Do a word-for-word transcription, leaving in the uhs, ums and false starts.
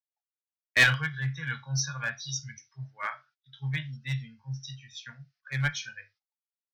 Elle regrettait le conservatisme du pouvoir qui trouvait l'idée d'une constitution prématurée.